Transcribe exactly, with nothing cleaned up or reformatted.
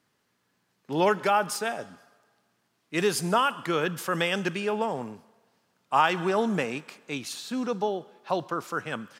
The Lord God said, "It is not good for man to be alone. I will make a suitable helper for him."